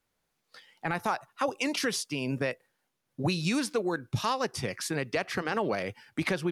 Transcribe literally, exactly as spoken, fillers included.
And I thought, how interesting that we use the word politics in a detrimental way because we